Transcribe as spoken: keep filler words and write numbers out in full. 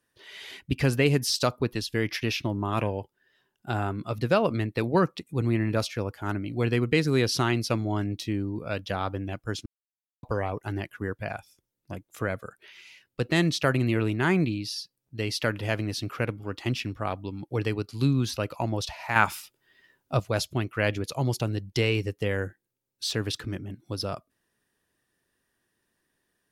because they had stuck with this very traditional model um, of development that worked when we were in an industrial economy, where they would basically assign someone to a job and that person would help her out on that career path, like forever. But then starting in the early nineties, they started having this incredible retention problem where they would lose like almost half of West Point graduates almost on the day that their service commitment was up.